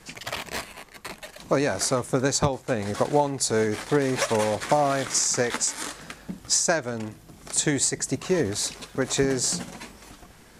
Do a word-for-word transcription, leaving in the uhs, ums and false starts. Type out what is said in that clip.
Well, yeah, so for this whole thing, you've got one, two, three, four, five, six, seven two sixty Qs, which is